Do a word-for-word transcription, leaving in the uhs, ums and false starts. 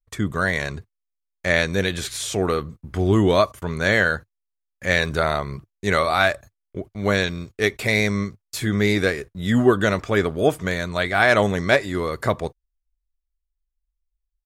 two grand. And then it just sort of blew up from there. And, um, you know, I, when it came to me that you were going to play the Wolfman, like I had only met you a couple